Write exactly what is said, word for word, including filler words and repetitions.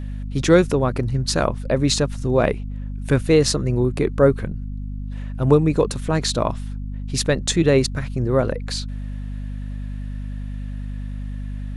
He drove the wagon himself every step of the way, for fear something would get broken. And when we got to Flagstaff, he spent two days packing the relics.